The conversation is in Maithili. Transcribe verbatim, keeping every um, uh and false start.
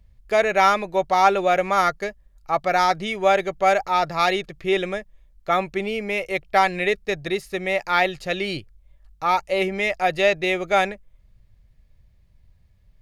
शङ्कर राम गोपाल वर्माक अपराधी वर्ग पर आधारित फिल्म कंपनीमे एकटा नृत्य दृश्यमे आयल छलीह आ एहिमे अजय देवगन,